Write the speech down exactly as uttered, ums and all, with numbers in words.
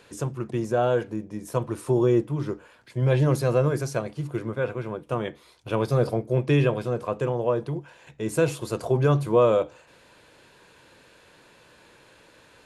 des simples paysages, des, des simples forêts et tout. Je, je m'imagine dans le Seigneur des Anneaux et ça, c'est un kiff que je me fais à chaque fois. Je me dis, putain, mais j'ai l'impression d'être en comté, j'ai l'impression d'être à tel endroit et tout. Et ça, je trouve ça trop bien, tu vois.